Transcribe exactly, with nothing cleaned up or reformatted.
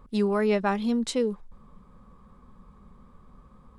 You worry about him too.